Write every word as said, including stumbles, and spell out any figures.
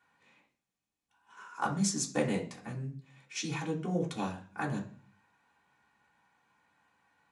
Uh, Missus Bennet, and she had a daughter, Anna.